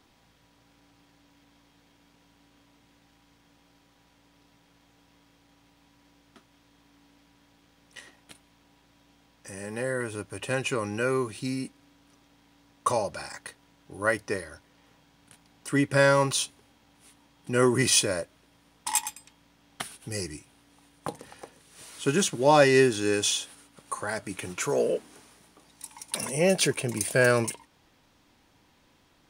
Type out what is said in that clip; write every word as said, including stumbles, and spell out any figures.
And there's a potential no heat callback right there. Three pounds, no reset, maybe. So just why is this a crappy control? And the answer can be found